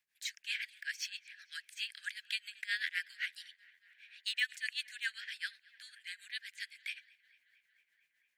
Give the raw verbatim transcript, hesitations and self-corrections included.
죽게 하는 것이 어찌 어렵겠는가라고 하니 이병정이 두려워하여 또 뇌물을 바쳤는데